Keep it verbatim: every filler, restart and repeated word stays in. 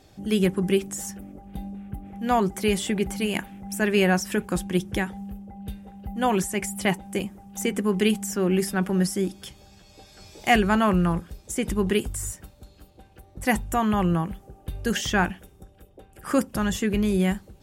ligger på brits. noll tre tjugotre serveras frukostbricka. noll sex trettio sitter på brits och lyssnar på musik. elva noll noll sitter på brits. tretton noll noll duschar. sjutton tjugonio